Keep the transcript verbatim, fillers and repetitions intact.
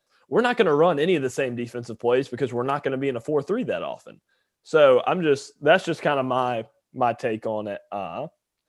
we're not going to run any of the same defensive plays because we're not going to be in a four three that often. So I'm just, that's just kind of my, my take on it. Uh,